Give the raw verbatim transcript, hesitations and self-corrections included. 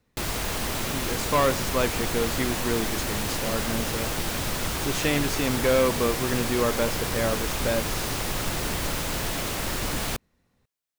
As far as his life shit goes, he was really just getting started. And it's, a, it's a shame to see him go, but we're going to do our best to pay our respects.